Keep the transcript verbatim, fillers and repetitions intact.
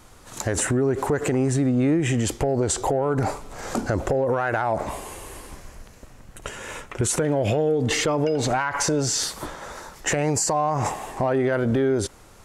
It's really quick and easy to use. You just pull this cord and pull it right out. This thing will hold shovels, axes, chainsaw. All you got to do is